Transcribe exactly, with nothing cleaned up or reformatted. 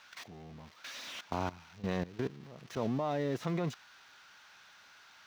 고 막 아 예. 그 뭐 저 엄마의 성경